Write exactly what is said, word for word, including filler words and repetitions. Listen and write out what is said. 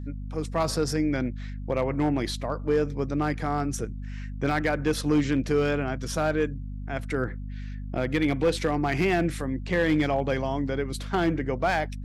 post-processing than what I would normally start with with the Nikons. And then I got disillusioned to it, and I decided after uh, getting a blister on my hand from carrying it all day long that it was time to go back.